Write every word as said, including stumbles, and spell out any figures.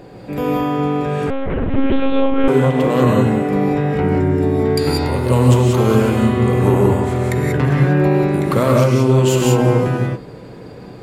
Потом звука каждого слова.